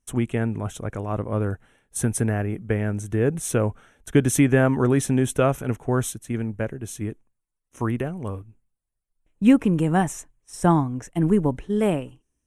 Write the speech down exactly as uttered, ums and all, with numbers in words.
this weekend, much like a lot of other Cincinnati bands did. So it's good to see them releasing new stuff, and of course, it's even better to see it free download. You can give us songs, and we will play